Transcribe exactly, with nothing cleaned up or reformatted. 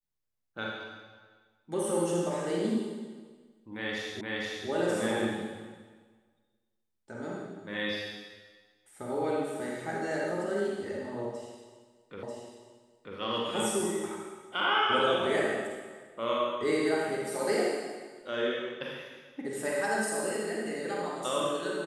ها. بص، هو مش البحريني ماشي ماشي ولا تمام. السعودي. تمام. ماشي. فهو الفيحاء ده يا قطري يا إماراتي. غلط خالص. حاسه. ولا آه. بجد؟ اه. إيه بيلعب في السعودية؟ ايوه. الفيحاء ده في السعودية بجد؟ يعني بيلعب مع مصر اه. والوداد